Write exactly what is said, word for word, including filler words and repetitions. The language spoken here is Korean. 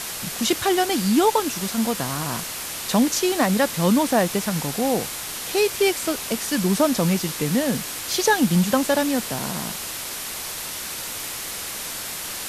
구십팔 년에 이억 원 주고 산 거다. 정치인 아니라 변호사 할 때 산 거고 케이티엑스 노선 정해질 때는 시장이 민주당 사람이었다.